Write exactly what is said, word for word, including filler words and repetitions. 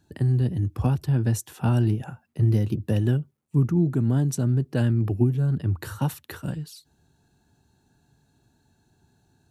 Ende in Porta Westphalia in der Libelle, wo du gemeinsam mit deinen Brüdern im Kraftkreis